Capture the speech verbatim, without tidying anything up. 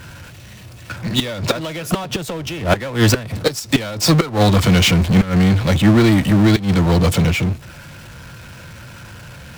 Yeah, that, like it's not just O G. I get what you're saying. It's yeah, it's a bit role definition. You know what I mean? Like you really, you really need the role definition.